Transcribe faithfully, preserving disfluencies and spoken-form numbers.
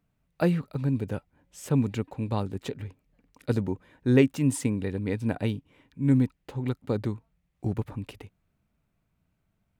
ꯑꯌꯨꯛ ꯑꯉꯟꯕꯗ ꯁꯃꯨꯗ꯭ꯔ ꯈꯣꯡꯕꯥꯜꯗ ꯆꯠꯂꯨꯏ, ꯑꯗꯨꯕꯨ ꯂꯩꯆꯤꯜꯁꯤꯡ ꯂꯩꯔꯝꯃꯤ ꯑꯗꯨꯅ ꯑꯩ ꯅꯨꯃꯤꯠ ꯊꯣꯛꯂꯛꯄ ꯑꯗꯨ ꯎꯕ ꯐꯪꯈꯤꯗꯦ꯫